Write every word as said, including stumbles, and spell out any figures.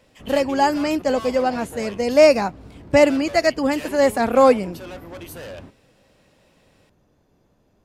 Regularmente lo que ellos van a hacer, delega, permite que tu gente se desarrolle.